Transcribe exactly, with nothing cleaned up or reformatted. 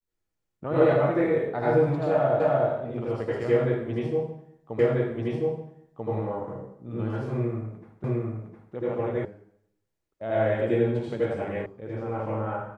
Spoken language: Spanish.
¿no? Y aparte haces mucha, mucha introspección de ti mismo, como de ti mismo, como no es un, un deporte eh, que tiene muchos pensamientos, es una forma